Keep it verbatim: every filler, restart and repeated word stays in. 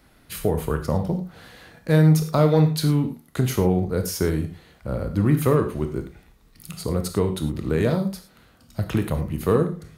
four, for example, and I want to control, let's say, uh, the reverb with it. So let's go to the layout, I click on reverb,